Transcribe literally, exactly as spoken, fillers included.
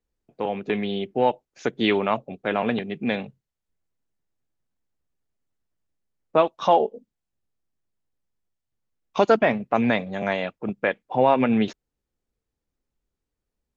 ตัวมันจะมีพวกสกิลเนาะผมเคยลองเล่นอยู่นิดนึงแล้วเขาเขาจะแบ่งตำแหน่งยังไงอะคุณเป็ดเพราะว่ามันมี